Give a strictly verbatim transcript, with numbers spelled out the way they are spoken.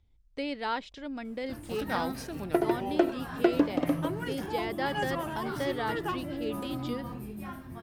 ते राश्ट्रमंडल खेढां दौनें दी खेढ ऐ ते जैदातर अंतर्राश्ट्री खेढें च